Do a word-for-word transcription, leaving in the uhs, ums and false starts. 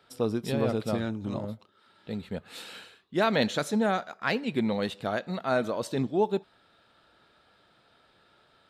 da sitzen, ja, was ja, erzählen. Genau. Ja, denke ich mir. Ja, Mensch, das sind ja einige Neuigkeiten. Also aus den Ruhrrepubliken